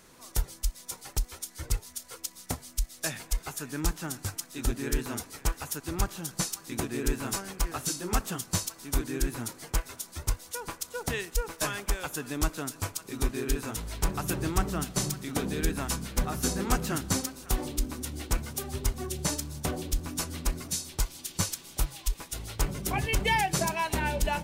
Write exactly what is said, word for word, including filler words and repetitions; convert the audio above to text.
I said the match, you go the reason. I said the match, you go the reason. I said the match, you go the reason. I said the match, you go the reason. I said the match, you go the reason. I said the match. Only dance I got now that